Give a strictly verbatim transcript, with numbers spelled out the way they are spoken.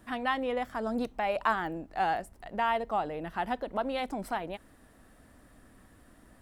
ทางด้านนี้เลยค่ะลองหยิบไปอ่านได้ก่อนเลยนะคะถ้าเกิดว่ามีอะไรสงสัยเนี่ย